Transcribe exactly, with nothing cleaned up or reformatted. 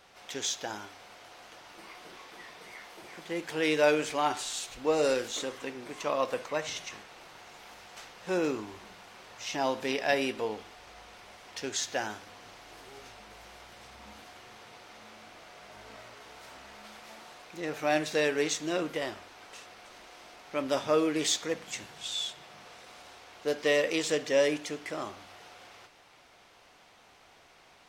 to stand. Particularly those last words of the, which are the question. Who shall be able to stand? Dear friends, there is no doubt from the Holy Scriptures that there is a day to come